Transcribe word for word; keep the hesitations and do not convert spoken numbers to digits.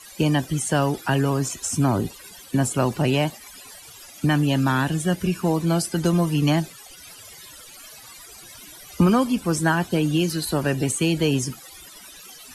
je napisal Alojz Snoj. Naslov pa je Nam je mar za prihodnost domovine? Mnogi poznate Jezusove besede iz